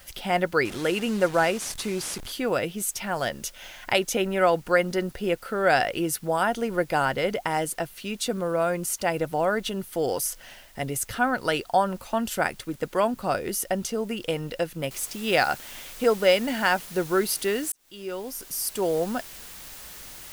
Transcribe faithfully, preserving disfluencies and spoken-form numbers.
Canterbury leading the race to secure his talent. eighteen-year-old Brendan Piakura is widely regarded as a future Maroon State of Origin force and is currently on contract with the Broncos until the end of next year. He'll then have the Roosters, Eels, Storm,